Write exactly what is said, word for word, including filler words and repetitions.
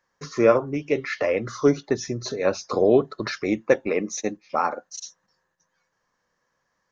Die eiförmigen Steinfrüchte sind zuerst rot und später glänzend schwarz.